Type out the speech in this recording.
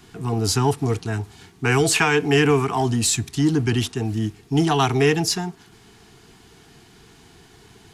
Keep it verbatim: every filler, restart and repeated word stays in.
van de zelfmoordlijn. Bij ons gaat het meer over al die subtiele berichten die niet alarmerend zijn,